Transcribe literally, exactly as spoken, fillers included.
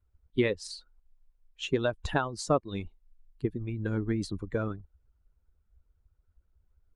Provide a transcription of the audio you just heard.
Yes. She left town suddenly, giving me no reason for going.